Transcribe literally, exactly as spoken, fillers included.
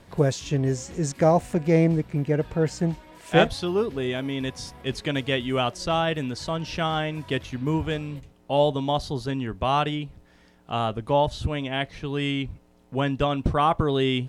question. Is is golf a game that can get a person fit? Absolutely. I mean, it's it's going to get you outside in the sunshine, get you moving, all the muscles in your body. Uh, the golf swing actually, when done properly,